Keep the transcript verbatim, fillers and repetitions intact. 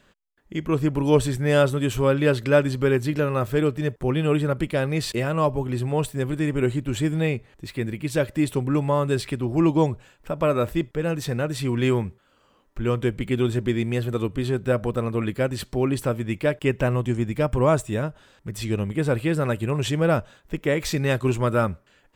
Η πρωθυπουργός της Νέας Νότιας Ουαλίας, Γκλάντις Μπερετζίκλαν, αναφέρει ότι είναι πολύ νωρίς για να πει κανείς εάν ο αποκλεισμός στην ευρύτερη περιοχή του Σίδνεϊ, της κεντρικής ακτής των Blue Mountains και του Wollongong θα παραταθεί πέραν της ενάτης Ιουλίου. Πλέον το επίκεντρο της επιδημίας μετατοπίζεται από τα ανατολικά της πόλης στα δυτικά και τα νοτιοδυτικά προάστια, με τις υγειονομικές αρχές να ανακοινώνουν σήμερα δεκαέξι νέα κρούσματα.